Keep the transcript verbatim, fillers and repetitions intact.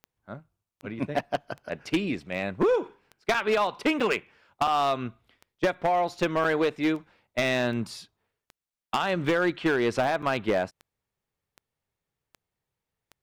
Huh? What do you think? A tease, man. Woo! It's got me all tingly. Um, Jeff Parles, Tim Murray with you, and I am very curious. I have my guest.